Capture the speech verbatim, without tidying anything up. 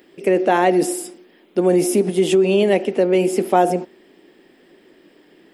secretários do município de Juína, que também se fazem